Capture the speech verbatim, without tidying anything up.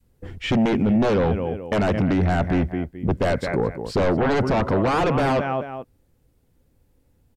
should meet in the middle, and I can be happy with that score. So we're going to talk a lot about